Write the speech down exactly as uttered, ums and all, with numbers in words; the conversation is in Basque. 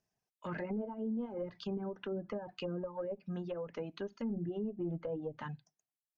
Horren eragina ederki neurtu dute arkeologoek mila urte dituzten bi biltegietan.